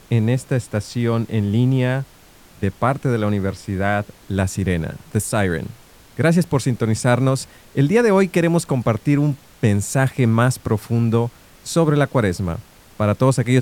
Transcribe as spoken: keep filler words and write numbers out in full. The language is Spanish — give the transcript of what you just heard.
en esta estación en línea de parte de la Universidad La Sirena, The Siren. Gracias por sintonizarnos. El día de hoy queremos compartir un mensaje más profundo sobre la Cuaresma para todos aquellos